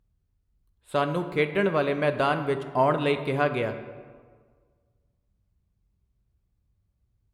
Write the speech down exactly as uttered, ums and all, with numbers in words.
ਸਾਨੂੰ ਖੇਡਣ ਵਾਲੇ ਮੈਦਾਨ ਵਿੱਚ ਆਉਣ ਲਈ ਕਿਹਾ ਗਿਆ।